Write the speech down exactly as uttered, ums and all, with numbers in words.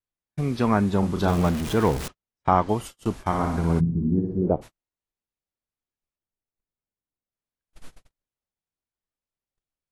행정안전부 장관 주재로 사고 수습 방안 등을 문의했습니다.